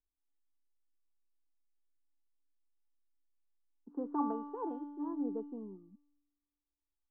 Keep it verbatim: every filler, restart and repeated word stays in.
Vocês são bem diferentes, né, amiga? Assim,